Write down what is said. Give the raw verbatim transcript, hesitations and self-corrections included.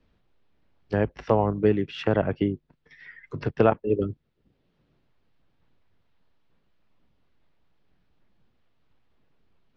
لعبت طبعا بيلي في الشارع اكيد. كنت بتلعب ايه بقى؟